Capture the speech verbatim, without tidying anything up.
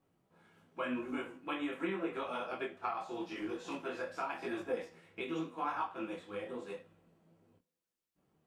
When, when you've really got a, a big parcel due, that's something as exciting as this, it doesn't quite happen this way, does it?